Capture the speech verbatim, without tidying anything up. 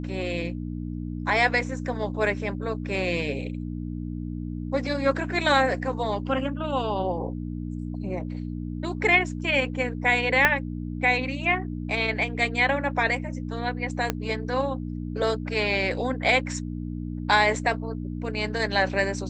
que hay a veces como, por ejemplo, que, pues yo, yo creo que lo, como, por ejemplo, eh, ¿tú crees que, que caerá, caería en engañar a una pareja si todavía estás viendo lo que un ex ah, está pu- poniendo en las redes sociales?